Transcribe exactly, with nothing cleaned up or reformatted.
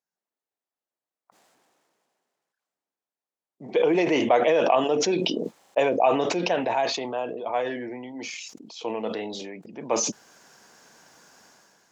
Öyle değil. Bak, evet, anlatırk evet, anlatırken de her şey meğer hayal ürünüymüş sonuna benziyor gibi basit